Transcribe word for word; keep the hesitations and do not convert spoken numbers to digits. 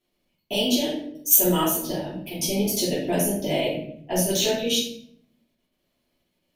Ancient Samosata continues to the present day as the Turkish